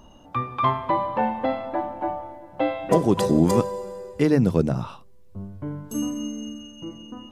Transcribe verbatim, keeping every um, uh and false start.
On retrouve Hélène Renard.